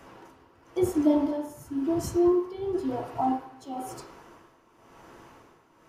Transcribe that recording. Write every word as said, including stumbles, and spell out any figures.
Is Linda seriously in danger or just...